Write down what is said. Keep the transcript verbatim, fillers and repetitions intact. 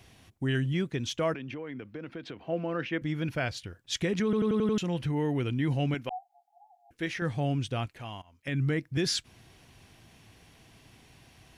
where you can start enjoying the benefits of homeownership even faster. Schedule a personal tour with a new home advisor at fisher homes dot com and make this